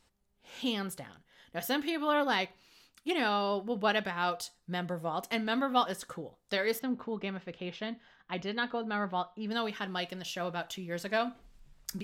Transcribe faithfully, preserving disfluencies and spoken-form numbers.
Hands down. Now, some people are like, you know, well, what about Member Vault? And Member Vault is cool. There is some cool gamification. I did not go with Member Vault, even though we had Mike in the show about two years ago.